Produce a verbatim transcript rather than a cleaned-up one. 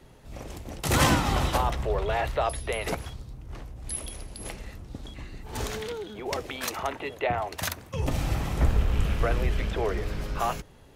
Op four, last stop standing. You are being hunted down. Friendly is victorious. Hostile.